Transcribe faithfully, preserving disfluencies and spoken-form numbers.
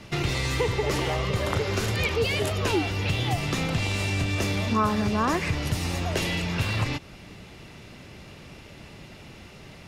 Mağaralar.